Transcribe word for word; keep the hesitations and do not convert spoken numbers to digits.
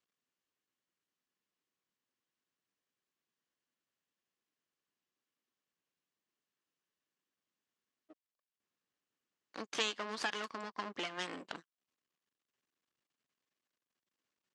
Sí, como usarlo como complemento.